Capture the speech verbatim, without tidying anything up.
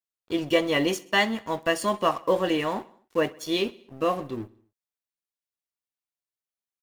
Il gagna l'Espagne en passant par Orléans, Poitiers, Bordeaux.